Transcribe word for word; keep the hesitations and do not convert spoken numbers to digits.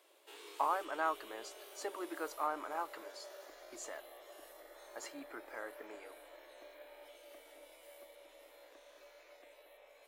"I'm an alchemist simply because I'm an alchemist," he said, as he prepared the meal.